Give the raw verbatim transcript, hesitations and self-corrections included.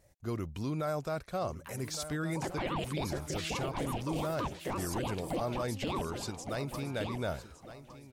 Go to Blue Nile dot com and experience the convenience of shopping Blue Nile, the original online jeweler since nineteen ninety-nine.